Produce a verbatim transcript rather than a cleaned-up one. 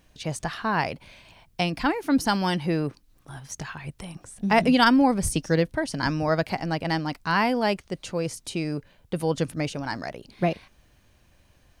She has to hide. And coming from someone who loves to hide things, mm-hmm. I, you know, I'm more of a secretive person. I'm more of a, and like, and I'm like, I like the choice to divulge information when I'm ready. Right.